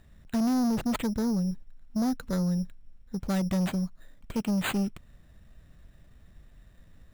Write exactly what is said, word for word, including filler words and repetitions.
"I knew him as Mister Berwin, Mark Berwin," replied Denzil, taking a seat.